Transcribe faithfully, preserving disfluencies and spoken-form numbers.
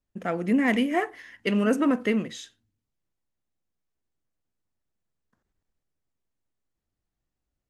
متعودين عليها، المناسبة ما تتمش.